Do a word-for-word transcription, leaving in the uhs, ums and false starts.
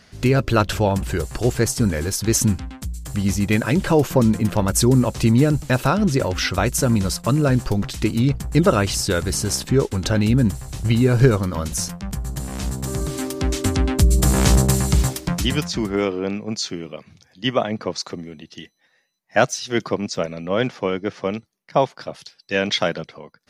der Plattform für professionelles Wissen. Wie Sie den Einkauf von Informationen optimieren, erfahren Sie auf schweizer Bindestrich online punkt de im Bereich Services für Unternehmen. Wir hören uns. Liebe Zuhörerinnen und Zuhörer, liebe Einkaufscommunity, herzlich willkommen zu einer neuen Folge von Kaufkraft, der Entscheider-Talk.